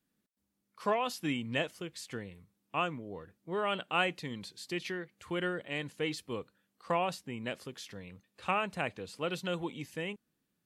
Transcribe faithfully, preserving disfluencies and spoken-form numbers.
Cross the Netflix stream. I'm Ward. We're on iTunes, Stitcher, Twitter, and Facebook. Cross the Netflix stream. Contact us. Let us know what you think.